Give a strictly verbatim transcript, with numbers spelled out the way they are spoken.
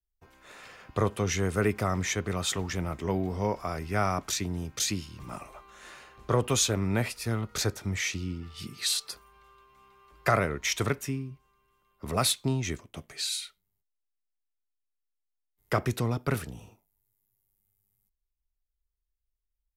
Protože veliká mše byla sloužena dlouho a já při ní přijímal. Proto jsem nechtěl před mší jíst. Karel čtvrtý. Vlastní životopis. Kapitola první.